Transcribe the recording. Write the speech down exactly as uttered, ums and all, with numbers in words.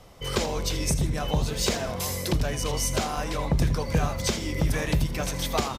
Pociski ja wozą się, tutaj zostają tylko prawdziwi, weryfikacja trwa.